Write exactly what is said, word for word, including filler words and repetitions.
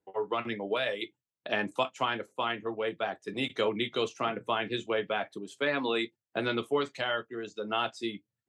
or running away and f- trying to find her way back to Nico. Nico's trying to find his way back to his family. And then the fourth character is the Nazi